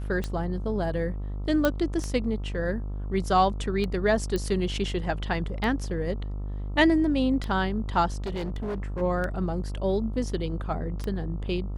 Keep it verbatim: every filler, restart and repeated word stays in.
first line of the letter, then looked at the signature, resolved to read the rest as soon as she should have time to answer it, and in the meantime tossed it into a drawer amongst old visiting cards and unpaid